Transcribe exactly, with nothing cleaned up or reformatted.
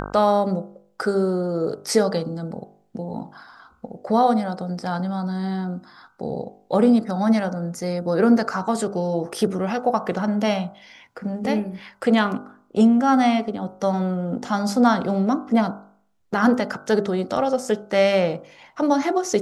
어떤 뭐 그 지역에 있는 뭐, 뭐, 뭐 고아원이라든지 아니면은 뭐 어린이 병원이라든지 뭐 이런 데 가가지고 기부를 할 것 같기도 한데, 근데 음, 그냥 인간의 그냥 어떤 단순한 욕망? 그냥 나한테 갑자기 돈이 떨어졌을 때 한번 해볼 수